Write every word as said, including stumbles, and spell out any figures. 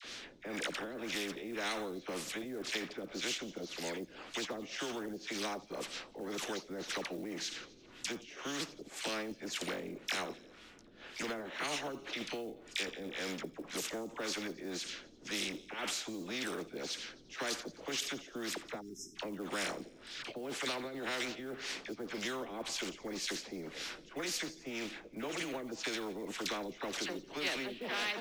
and apparently gave eight hours of videotaped deposition testimony, which I'm sure we're going to see lots of over the course of the next couple of weeks. The truth finds its way out. No matter how hard people, and, and, and the, the former president is the absolute leader of this, tries to push the truth fast underground. The polling phenomenon you're having here is like the mirror opposite of twenty sixteen. twenty sixteen, nobody wanted to say they were voting for Donald Trump because it was politically...